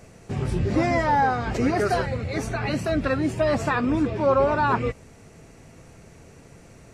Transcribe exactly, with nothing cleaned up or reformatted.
Yeah, y esta, esta, esta entrevista es a mil por hora.